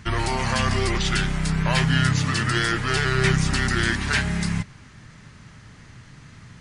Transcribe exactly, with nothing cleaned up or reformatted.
I'll get to that bed, to that cake.